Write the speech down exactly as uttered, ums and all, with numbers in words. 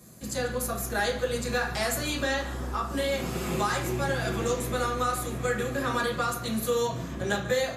इस चैनल को सब्सक्राइब कर लीजिएगा। ऐसे ही मैं अपने बाइक्स पर व्लॉग्स बनाऊंगा। सुपर ड्यूक है हमारे पास तीन सौ नब्बे